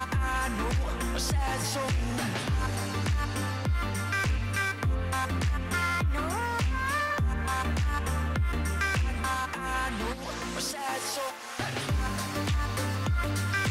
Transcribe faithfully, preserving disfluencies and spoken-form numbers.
I know a sad soul. I know I know a sad soul.